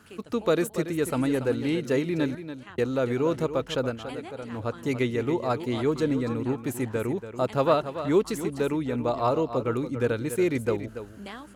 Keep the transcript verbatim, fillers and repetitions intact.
ತುರ್ತು ಪರಿಸ್ಥಿತಿಯ ಸಮಯದಲ್ಲಿ ಜೈಲಿನಲ್ಲಿ ಎಲ್ಲ ವಿರೋಧ ಪಕ್ಷದ ನಾಯಕರನ್ನು ಹತ್ಯೆಗೈಯಲು ಆಕೆ ಯೋಜನೆಯನ್ನು ರೂಪಿಸಿದ್ದರು ಅಥವಾ ಯೋಚಿಸಿದ್ದರು ಎಂಬ ಆರೋಪಗಳು ಇದರಲ್ಲಿ ಸೇರಿದ್ದವು.